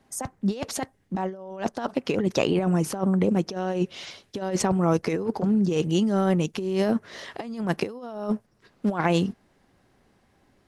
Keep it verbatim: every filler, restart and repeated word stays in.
xách dép, xách ba lô laptop cái kiểu là chạy ra ngoài sân để mà chơi. Chơi xong rồi kiểu cũng về nghỉ ngơi này kia á. Ê, nhưng mà kiểu ờ, ngoài